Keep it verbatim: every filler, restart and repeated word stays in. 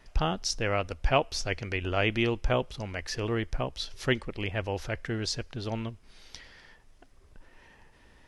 parts. There are the palps. They can be labial palps or maxillary palps, frequently have olfactory receptors on them.